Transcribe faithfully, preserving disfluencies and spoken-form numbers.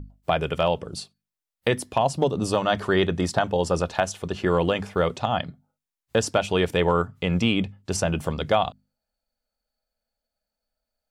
by the developers. It's possible that the Zonai created these temples as a test for the hero Link throughout time, especially if they were, indeed, descended from the god.